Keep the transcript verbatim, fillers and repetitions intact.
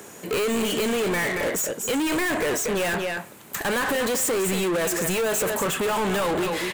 in the in the Americas. In the Americas, yeah. yeah. I'm not going to just say the U S because the U S, of course, we all know we